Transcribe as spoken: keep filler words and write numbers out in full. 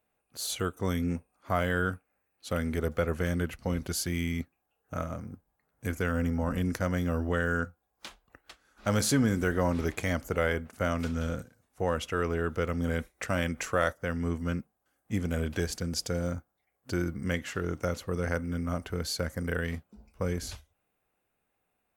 circling higher so I can get a better vantage point to see um, if there are any more incoming or where. I'm assuming that they're going to the camp that I had found in the forest earlier, but I'm going to try and track their movement even at a distance to to make sure that that's where they're heading and not to a secondary place.